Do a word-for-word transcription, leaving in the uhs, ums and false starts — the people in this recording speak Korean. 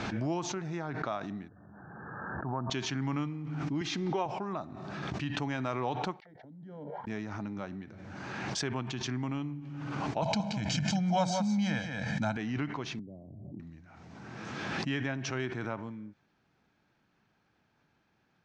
무엇을 해야 할까입니다. 두 번째 질문은 의심과 혼란, 비통의 날을 어떻게 견뎌내야 하는가입니다. 세 번째 질문은 어떻게 기쁨과 승리의 날에 이를 것인가입니다. 이에 대한 저의 대답은